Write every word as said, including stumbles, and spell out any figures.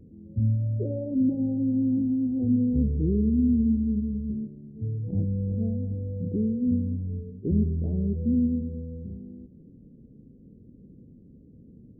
Inside me